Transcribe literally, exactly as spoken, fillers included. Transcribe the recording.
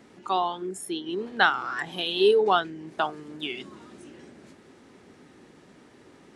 鋼線拿起運動員